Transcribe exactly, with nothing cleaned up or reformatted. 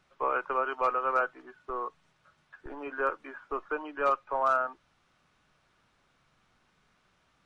با اعتباری بالغ بعدی بیست و سه میلیارد تومان